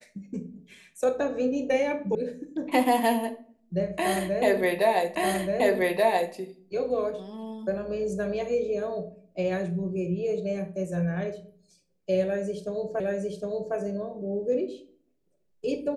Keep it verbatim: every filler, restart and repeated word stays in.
Só tá vindo ideia boa. Deve estar uma É delícia. verdade? Tá uma É delícia. verdade? Eu gosto. Hum, Pelo menos na minha região, é, as burguerias, né, artesanais, elas estão, elas estão fazendo hambúrgueres e estão